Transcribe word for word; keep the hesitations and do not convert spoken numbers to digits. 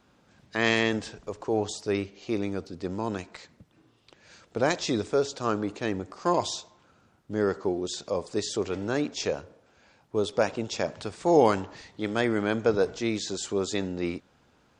and, of course, the healing of the demonic. But actually, the first time we came across miracles of this sort of nature was back in chapter four. And you may remember that Jesus was in the